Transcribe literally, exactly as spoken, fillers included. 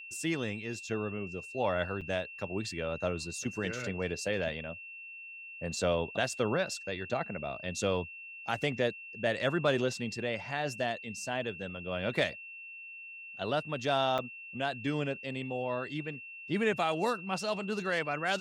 ceiling is to remove the floor. I heard that a couple weeks ago. I thought it was a super interesting way to say that, you know? And so that's the risk that you're talking about. And so I think that, that everybody listening today has that inside of them and going, okay, I left my job. I'm not doing it anymore. Even, even if I work myself into the grave, I'd rather